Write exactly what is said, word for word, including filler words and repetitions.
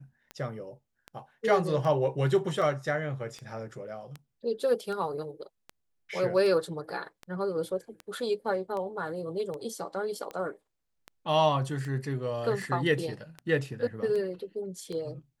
酱油啊，这样子的话，我我就不需要加任何其他的佐料了。对，这个挺好用的，我我也有这么干。然后有的时候它不是一块一块，我买了有那种一小袋一小袋的。哦，就是这个是液体的，液体的是吧？对对对，就不用切。